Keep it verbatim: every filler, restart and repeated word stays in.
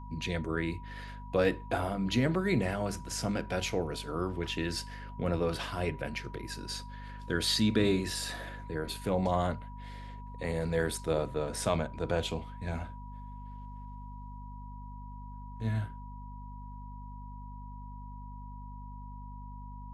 Jamboree. But um, Jamboree now is at the Summit Betchel Reserve, which is one of those high adventure bases. There's Sea Base, there's Philmont, and there's the the Summit, the Betchel. Yeah, yeah.